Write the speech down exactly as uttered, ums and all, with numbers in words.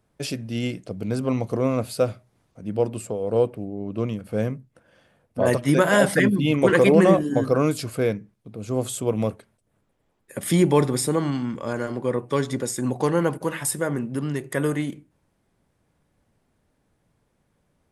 ماشي الدقيق. طب بالنسبة للمكرونة نفسها، دي برضو سعرات ودنيا، فاهم؟ ما فأعتقد دي إن بقى أصلا فاهم، في بتكون اكيد من مكرونة ال... مكرونة شوفان كنت بشوفها في السوبر ماركت. في برضه، بس انا م... انا مجربتهاش دي، بس المكرونه انا بكون حاسبها من ضمن الكالوري.